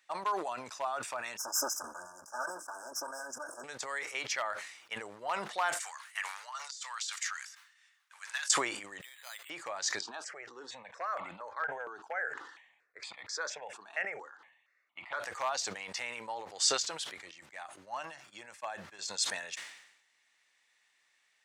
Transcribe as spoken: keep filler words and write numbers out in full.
number one cloud financial system, bringing accounting, financial management, inventory, H R into one platform and one source of truth. With NetSuite, you reduce I T costs because NetSuite lives in the cloud with no hardware required. It's accessible from anywhere. You cut the cost of maintaining multiple systems because you've got one unified business management.